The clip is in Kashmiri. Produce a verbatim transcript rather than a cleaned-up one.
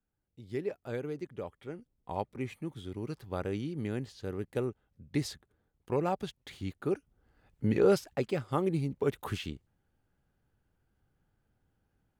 ییٚلہ آیورویدک ڈاکٹرن آپریشنک ضرورت ورٲیۍ میٲنۍ سروائیکل ڈسک پرولاپس ٹھیک کٔر مےٚ ٲس اکہ ہٲنگنیہ ہٕنٛدۍ پٲٹھۍ خوشی۔